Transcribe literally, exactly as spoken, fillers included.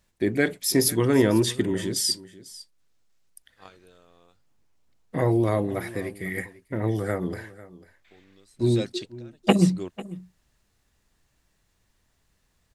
Dediler ki biz senin sigortan yanlış girmişiz. Hayda. Allah Allah dedik aga. Allah Allah. Onu nasıl Bu düzeltecekler ki sigorta?